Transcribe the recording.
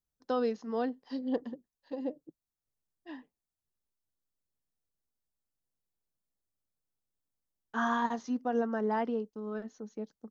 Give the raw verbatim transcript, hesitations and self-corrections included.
Bismol. Ah, sí, para la malaria y todo eso, ¿cierto?